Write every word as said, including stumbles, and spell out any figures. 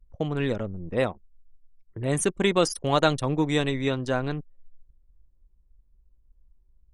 포문을 열었는데요. 낸스 프리버스 공화당 전국위원회 위원장은